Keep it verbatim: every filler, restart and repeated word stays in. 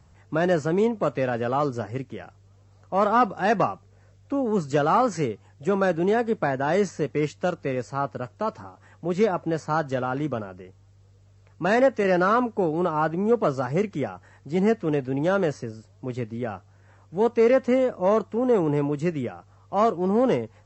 मैंने जमीन पर तेरा जलाल जाहिर किया। और अब ऐ बाप, तू उस जलाल से जो मैं दुनिया की पैदाइश से पेशतर तेरे साथ रखता था, मुझे अपने साथ जलाली बना दे। मैंने तेरे नाम को उन आदमियों पर जाहिर किया जिन्हें तूने दुनिया में से मुझे दिया। वो तेरे थे और तूने उन्हें मुझे दिया, और उन्होंने